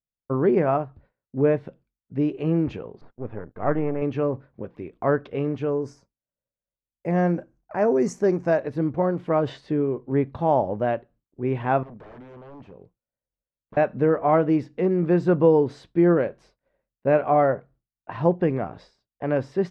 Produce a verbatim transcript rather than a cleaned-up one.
Maria with the angels, with her guardian angel, with the archangels. And I always think that it's important for us to recall that we have a guardian angel, that there are these invisible spirits that are helping us and assisting